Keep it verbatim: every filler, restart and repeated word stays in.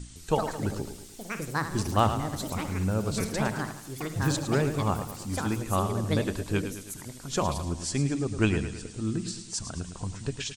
talks little. His laugh is like a nervous attack, and his grey eyes, usually calm and meditative, shone with singular brilliance at the least sign of contradiction.